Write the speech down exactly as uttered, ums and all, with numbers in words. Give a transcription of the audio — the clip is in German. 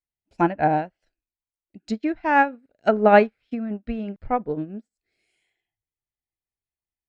planet Earth, do you have a life human being problems?